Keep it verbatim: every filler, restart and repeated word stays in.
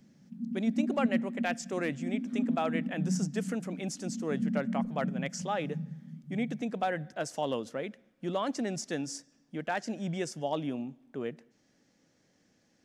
When you think about network-attached storage, you need to think about it, and this is different from instance storage, which I'll talk about in the next slide. You need to think about it as follows, right? You launch an instance, you attach an E B S volume to it,